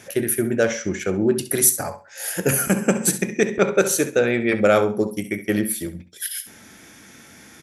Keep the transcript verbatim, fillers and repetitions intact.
aquele filme da Xuxa, Lua de Cristal. Você também vibrava um pouquinho com aquele filme.